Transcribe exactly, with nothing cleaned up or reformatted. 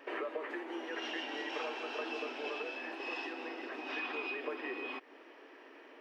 За последние несколько дней в разных районах города военные несут серьезные потери.